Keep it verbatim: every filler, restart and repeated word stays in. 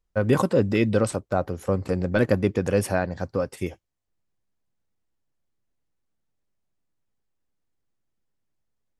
بياخد قد ايه الدراسة بتاعته الفرونت اند؟ بالك قد ايه بتدرسها يعني، خدت وقت فيها؟